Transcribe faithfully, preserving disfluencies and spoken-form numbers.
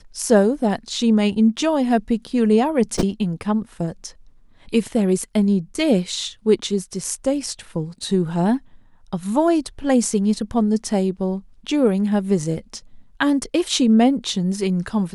so that she may enjoy her peculiarity in comfort. If there is any dish which is distasteful to her, avoid placing it upon the table during her visit, and if she mentions in conversation